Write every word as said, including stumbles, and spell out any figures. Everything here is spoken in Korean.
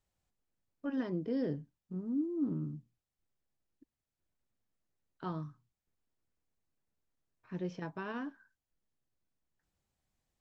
폴란드. 음, 어, 바르샤바.